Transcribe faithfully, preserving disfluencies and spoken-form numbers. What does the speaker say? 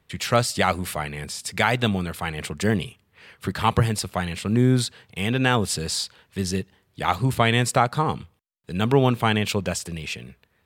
to trust Yahoo Finance to guide them on their financial journey. For comprehensive financial news and analysis, visit yahoo finance dot com, the number one financial destination,